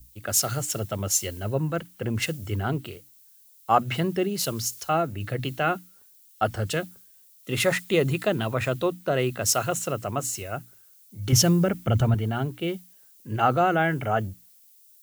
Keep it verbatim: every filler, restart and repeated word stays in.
एकसहस्रतमस्य नवम्बर् त्रिंशत् दिनाङ्के आभ्यन्तरीसंस्था विघटिता अथ च त्रिषष्ट्यधिकनवशतोत्तरैकसहस्रतमस्य डिसेम्बर् प्रथमदिनाङ्के नागाल्याण्ड् राज्